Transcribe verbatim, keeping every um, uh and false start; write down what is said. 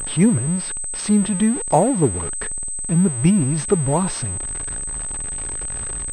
Humans seem to do all the work, and the bees the bossing.